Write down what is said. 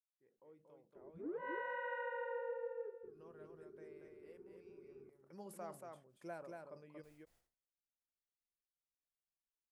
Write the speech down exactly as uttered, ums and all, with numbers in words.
que hoy toca, hoy toca. No, realmente es muy... Me gusta mucho, claro, claro, cuando yo...